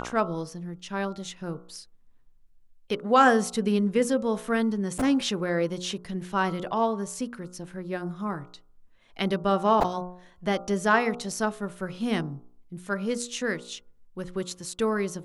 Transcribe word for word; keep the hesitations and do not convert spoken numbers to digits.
troubles and her childish hopes. It was to the invisible friend in the sanctuary that she confided all the secrets of her young heart, and above all, that desire to suffer for him and for his church with which the stories of